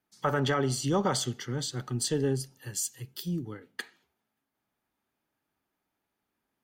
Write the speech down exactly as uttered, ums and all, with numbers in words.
Patanjali's Yoga Sutras are considered as a key work.